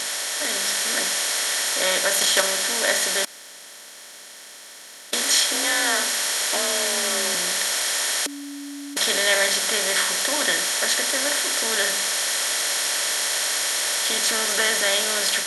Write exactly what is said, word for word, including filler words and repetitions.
É, eu assistia muito S B T. E tinha um, aquele negócio de T V Futura. Acho que é T V Futura. Que tinha uns desenhos, tipo,